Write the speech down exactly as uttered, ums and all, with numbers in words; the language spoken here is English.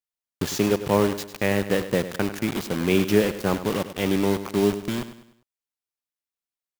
Do Singaporeans care that their country is a major example of animal cruelty?